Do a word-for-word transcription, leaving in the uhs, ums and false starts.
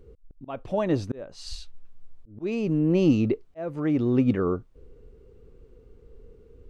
my point is this. We need every leader